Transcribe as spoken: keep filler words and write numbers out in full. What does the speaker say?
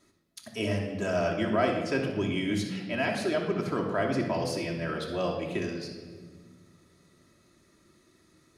And uh, you're right, acceptable use. And actually, I'm going to throw a privacy policy in there as well, because